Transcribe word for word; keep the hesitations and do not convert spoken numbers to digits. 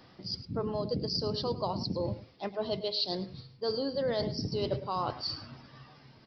promoted the social gospel and prohibition, the Lutherans stood apart.